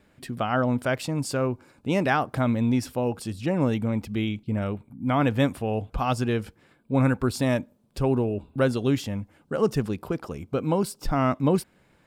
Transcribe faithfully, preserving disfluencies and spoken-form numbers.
to viral infection. So the end outcome in these folks is generally going to be, you know, non-eventful, positive, one hundred percent total resolution relatively quickly. But most time, most